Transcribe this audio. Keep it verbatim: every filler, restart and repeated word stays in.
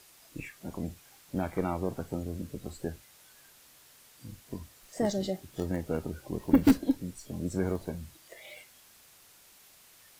když jako nějaký názor, tak samozřejmě to prostě to, se řeže. To z něj to je trošku jako víc, víc, víc vyhrocený.